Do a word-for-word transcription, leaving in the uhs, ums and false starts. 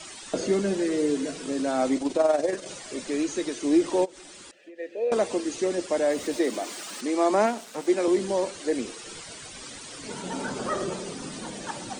De la, de la diputada Hertz, que dice que su hijo tiene todas las condiciones para este tema. Mi mamá opina lo mismo de mí.